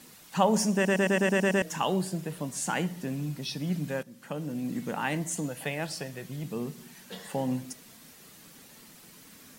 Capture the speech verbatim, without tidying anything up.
Tausende, Tausende von Seiten geschrieben werden können über einzelne Verse in der Bibel von